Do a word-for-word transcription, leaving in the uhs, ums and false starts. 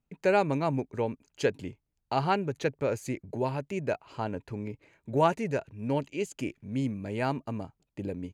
ꯇꯔꯥꯃꯉꯥꯃꯨꯛ ꯔꯣꯝ ꯆꯠꯂꯤ꯫ ꯑꯍꯥꯟꯕ ꯆꯠꯄ ꯑꯁꯤ ꯒꯨꯋꯥꯍꯥꯇꯤꯗ ꯍꯥꯟꯅ ꯊꯨꯡꯉꯤ꯫ ꯒꯨꯋꯥꯍꯥꯇꯤꯗ ꯅꯣꯔꯊ ꯏꯁꯀꯤ ꯃꯤ ꯃꯌꯥꯝ ꯑꯃ ꯇꯤꯜꯂꯝꯃꯤ꯫